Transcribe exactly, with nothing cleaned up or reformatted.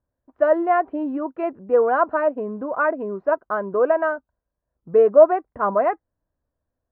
चल्ल्यांत हीं युकेंत देवळां भायर हिंदू आड हिंसक आंदोलनां बेगोबेग थांबयात.